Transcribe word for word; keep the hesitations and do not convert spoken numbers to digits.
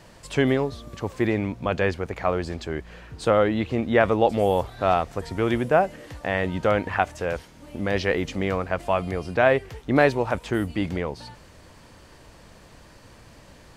It's two meals, which will fit in my day's worth of calories into. So you can you have a lot more uh, flexibility with that, and you don't have to measure each meal and have five meals a day. You may as well have two big meals.